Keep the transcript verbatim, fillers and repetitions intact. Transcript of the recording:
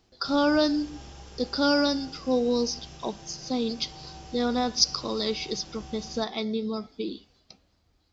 Current, the current provost of Saint Leonard's College is Professor Andy Murphy.